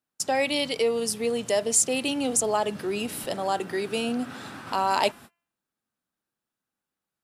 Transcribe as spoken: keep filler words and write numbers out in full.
Started, it was really devastating. It was a lot of grief and a lot of grieving. Uh, I